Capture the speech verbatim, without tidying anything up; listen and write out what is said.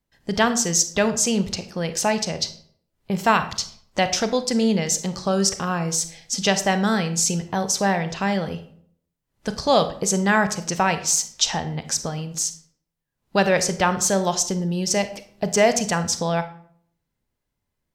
The dancers don't seem particularly excited. In fact, their troubled demeanours and closed eyes suggest their minds seem elsewhere entirely. The club is a narrative device, Chen explains. Whether it's a dancer lost in the music, a dirty dance floor,